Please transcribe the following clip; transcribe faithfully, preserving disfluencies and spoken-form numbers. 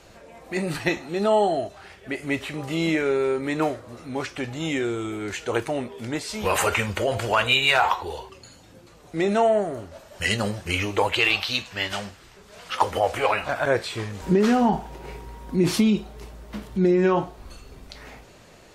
Mais, mais, mais non, mais, mais tu me dis, euh, mais non, moi je te dis, euh, je te réponds, mais si. Bah, enfin, tu me prends pour un ignare, quoi. Mais non. Mais non, il joue dans quelle équipe, mais non. Je comprends plus rien. Ah, là, tu... Mais non, mais si, mais non.